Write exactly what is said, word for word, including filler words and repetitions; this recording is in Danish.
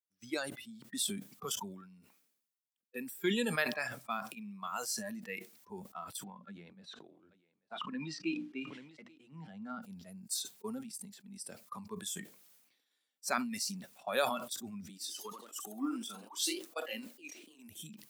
V I P-besøg på skolen. Den følgende mandag var en meget særlig dag på Arthur og James skole. Der skulle nemlig ske det, at ingen ringere end landets undervisningsminister kom på besøg. Sammen med sin højre hånd skulle hun vises rundt på skolen, så hun kunne se, hvordan en helt